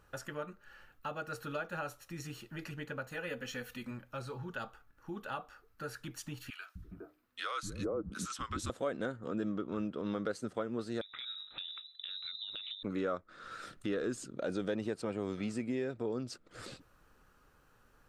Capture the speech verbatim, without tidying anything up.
geworden. Aber dass du Leute hast, die sich wirklich mit der Materie beschäftigen, also Hut ab. Hut ab, das gibt's nicht viele. Ja, es, es ist mein bester Freund, ne? Und, dem, und, und mein besten Freund muss ich ja wie er, wie er ist. Also wenn ich jetzt zum Beispiel auf die Wiese gehe bei uns,